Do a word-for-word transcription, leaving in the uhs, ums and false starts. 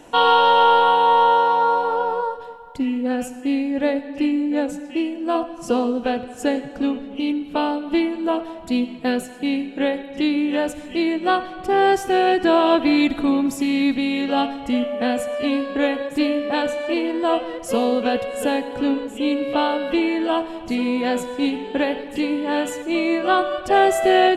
Dies ire, dies illa, solvet seclum in favilla, dies ire, dies illa, teste David cum sibilla, dies ire, dies illa, solvet seclum in favilla, dies ire, dies illa, teste